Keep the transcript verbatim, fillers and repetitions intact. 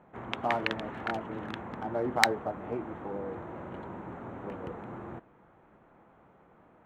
Father has happened. I know you probably fucking hate me for it.